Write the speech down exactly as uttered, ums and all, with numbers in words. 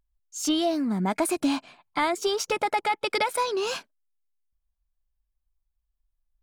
支援は任せて安心して戦ってくださいね。